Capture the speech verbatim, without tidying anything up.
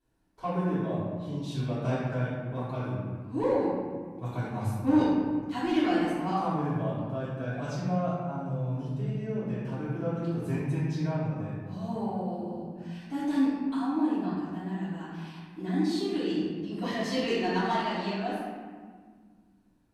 食べれば品種が大体わかる。わかります。食べればですか？食べれば大体味があの似ているようで食べ比べると全然違うので。おお。だいたい青森の方ならば何種類、種類の名前が言えます？